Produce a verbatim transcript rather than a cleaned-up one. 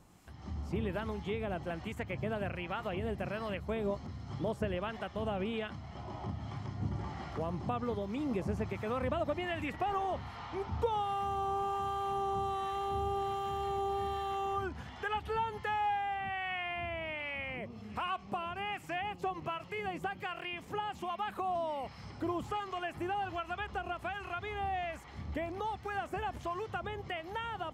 Sí, le dan un llega al atlantista que queda derribado ahí en el terreno de juego. No se levanta todavía. Juan Pablo Domínguez es el que quedó derribado. Viene el disparo. ¡Gol del Atlante! Aparece Edson Partida y saca riflazo abajo, cruzando la estirada del guardameta Rafael Ramírez, que no puede hacer absolutamente nada.